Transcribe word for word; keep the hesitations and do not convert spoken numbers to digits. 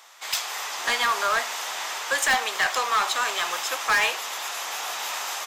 Đây nha mọi người, bức tranh mình đã tô màu cho hình ảnh một chiếc váy.